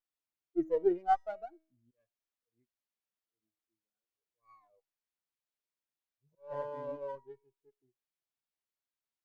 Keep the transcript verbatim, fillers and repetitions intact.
Is everything up by then? Yes. Wow. Oh, this is tricky.